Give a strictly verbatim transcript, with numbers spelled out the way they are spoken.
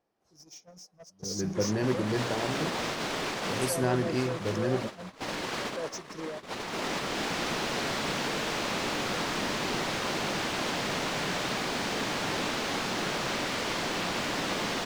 للبرنامج اللي انت عامله، بحيث نعمل ايه برنامج.